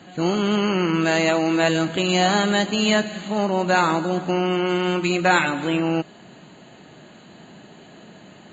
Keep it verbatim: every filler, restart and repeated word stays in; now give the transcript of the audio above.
ثم يوم القيامة يكفر بعضكم ببعض